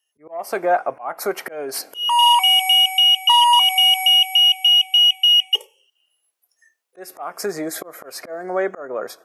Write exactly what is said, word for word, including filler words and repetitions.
You also get a box which goes... This box is useful for scaring away burglars.